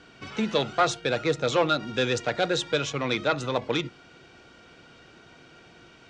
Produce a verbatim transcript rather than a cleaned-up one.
Dit el pas per aquesta zona de destacades personalitats de la política.